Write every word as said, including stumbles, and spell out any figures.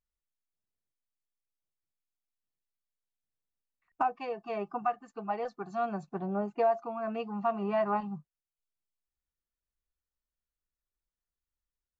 Ok, ok, ahí compartes con varias personas, pero no es que vas con un amigo, un familiar o algo.